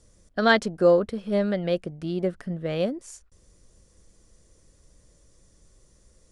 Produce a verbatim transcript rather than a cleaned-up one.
Am I to go to him and make a deed of conveyance?